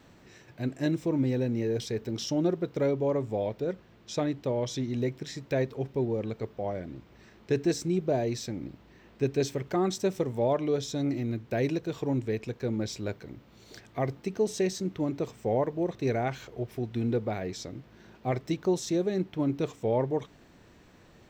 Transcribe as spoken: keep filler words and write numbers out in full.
in informele nedersettings sonder betroubare water, sanitasie, elektrisiteit of behoorlike paaie nie. Dit is nie behuising nie. Dit is verkanste verwaarlosing en 'n duidelike grondwetlike mislukking. Artikel sesentwintig waarborg die reg op voldoende behuising. Artikel sewe en twintig waarborg